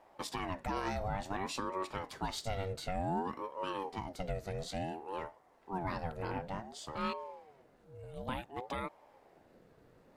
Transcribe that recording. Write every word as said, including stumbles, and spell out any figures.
a stand-up guy who wears winter suit who's kind of twisted into uh, to do things he uh, would rather not have done, so I like with that.